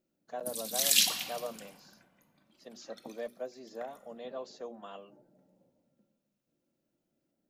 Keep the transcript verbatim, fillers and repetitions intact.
Cada vegada s'aixecava més, sense poder precisar on era el seu mal.